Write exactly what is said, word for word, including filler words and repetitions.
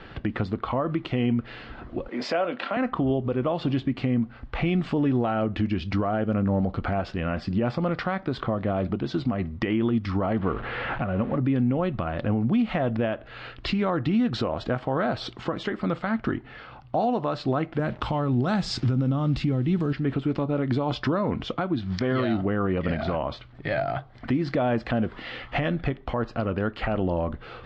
because the car became, it sounded kind of cool, but it also just became painfully loud to just drive in a normal capacity. And I said, yes, I'm going to track this car, guys, but this is my daily driver, and I don't want to be annoyed by it. And when we had that T R D exhaust, F R S, straight from the factory, all of us liked that car less than the non-T R D version because we thought that exhaust droned. So I was very yeah, wary of yeah, an exhaust. Yeah. These guys kind of handpicked parts out of their catalog,